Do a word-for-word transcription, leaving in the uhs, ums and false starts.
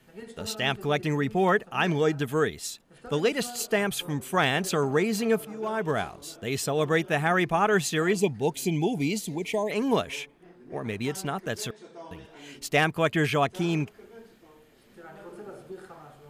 The Stamp Collecting Report, I'm Lloyd DeVries. The latest stamps from France are raising a few eyebrows. They celebrate the Harry Potter series of books and movies, which are English. Or maybe it's not that surprising. Stamp collector Joachim